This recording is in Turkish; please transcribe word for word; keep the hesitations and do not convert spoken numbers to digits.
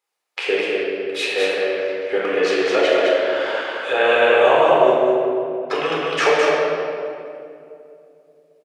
Ke şey, gömülecekler. Eee, ama bu bunun çok